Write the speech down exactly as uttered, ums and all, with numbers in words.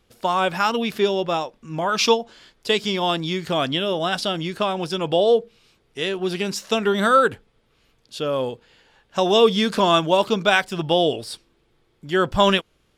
Five, how do we feel about Marshall taking on UConn? You know, the last time UConn was in a bowl, it was against Thundering Herd. So, hello, UConn. Welcome back to the bowls. Your opponent